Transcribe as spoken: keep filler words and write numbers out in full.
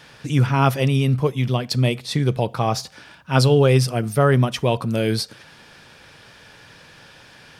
you have any input you'd like to make to the podcast, as always, I very much welcome those.